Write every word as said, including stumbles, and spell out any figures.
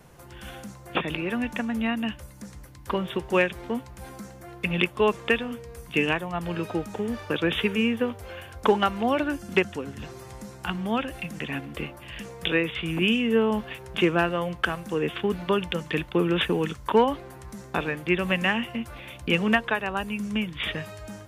Salieron esta mañana con su cuerpo en helicóptero, llegaron a Mulucucú, fue recibido con amor de pueblo, amor en grande, recibido, llevado a un campo de fútbol donde el pueblo se volcó a rendir homenaje y en una caravana inmensa